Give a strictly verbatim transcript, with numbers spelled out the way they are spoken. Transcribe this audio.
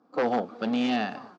โกหกปะเนี่ย